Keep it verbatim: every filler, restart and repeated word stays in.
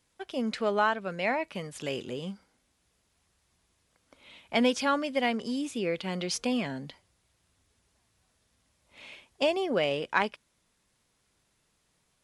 talking to a lot of Americans lately, and they tell me that I'm easier to understand. Anyway, I